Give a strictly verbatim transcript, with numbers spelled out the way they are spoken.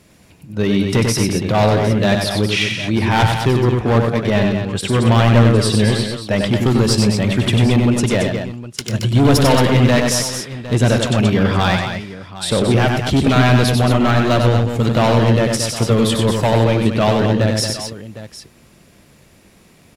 the D X Y, the dollar index, which we have to report again, just to remind our listeners. Thank you for listening. Thanks for tuning in once again. The U S dollar index is at a twenty-year high. So we have to keep an eye on this one oh nine level for the dollar index. For those who are following the dollar index,